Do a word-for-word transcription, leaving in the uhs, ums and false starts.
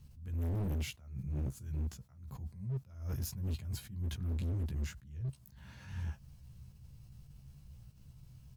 Benon entstanden sind, angucken. Da ist nämlich ganz viel Mythologie mit im Spiel.